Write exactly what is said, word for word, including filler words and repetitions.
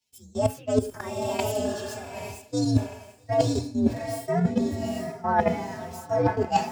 Yesterday's podcast features E three, or something, or something.